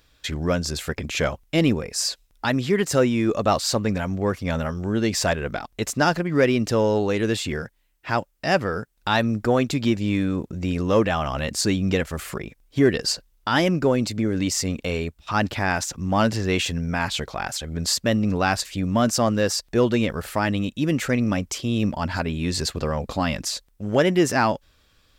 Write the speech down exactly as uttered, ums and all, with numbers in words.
She runs this freaking show. Anyways, I'm here to tell you about something that I'm working on that I'm really excited about. It's not going to be ready until later this year. However, I'm going to give you the lowdown on it so you can get it for free. Here it is. I am going to be releasing a podcast monetization masterclass. I've been spending the last few months on this, building it, refining it, even training my team on how to use this with our own clients. When it is out,